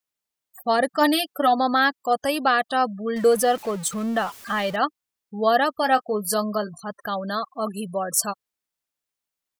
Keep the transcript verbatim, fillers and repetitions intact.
फर्कने क्रममा कतैबाट बुलडोजरको झुन्ड आएर वरपरको जङ्गल भत्काउन अघि बढ्छ।